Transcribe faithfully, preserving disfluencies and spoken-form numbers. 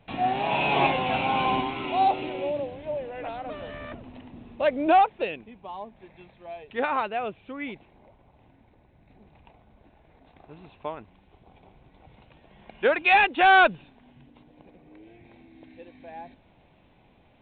Oh, he rolled a wheelie right out of it. Like nothing. He bounced it just right. God, that was sweet. This is fun. Do it again, Chuds! Hit it back.